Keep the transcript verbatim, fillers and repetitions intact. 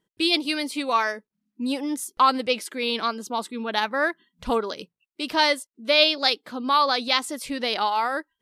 be Inhumans who are mutants on the big screen, on the small screen, whatever, totally. Because they, like Kamala, yes, it's who they are,